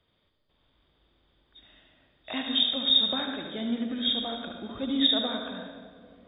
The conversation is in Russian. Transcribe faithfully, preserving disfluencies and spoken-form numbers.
это что собака я не люблю собака уходи собака